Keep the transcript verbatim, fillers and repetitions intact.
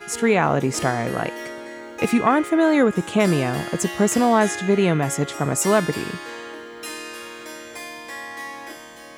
reality star I like. If you aren't familiar with a Cameo, it's a personalized video message from a celebrity.